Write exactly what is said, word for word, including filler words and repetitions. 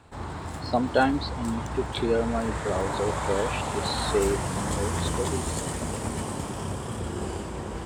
Sometimes I need to clear my browser cache to save notes for research.